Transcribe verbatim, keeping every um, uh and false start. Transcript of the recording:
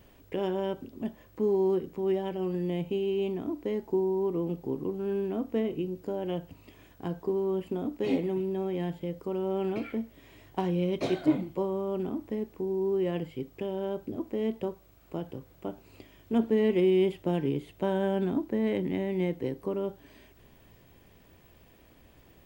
Pui puyaronne hinope kurun kurun nope inkara akus nope numno ja se koro nope ajetti kompo nope puyar siprap nope toppa toppa nope rispa rispa nope nenepe koro